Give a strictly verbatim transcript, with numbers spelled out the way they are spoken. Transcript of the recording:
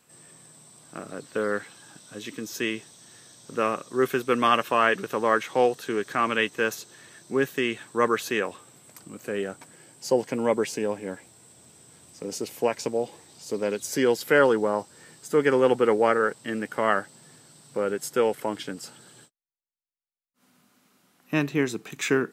Uh, there, as you can see, the roof has been modified with a large hole to accommodate this with the rubber seal, with a uh, silicone rubber seal here. So this is flexible so that it seals fairly well. Still get a little bit of water in the car, but it still functions. And here's a picture